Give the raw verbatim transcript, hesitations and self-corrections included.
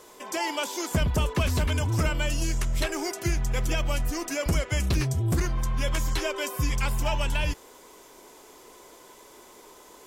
Day my shoes and top boys I'm no crime yi. Shani hupi, the pia banti ubi emu ebedi. Frim, the ebesi the ebesi, aswa walai.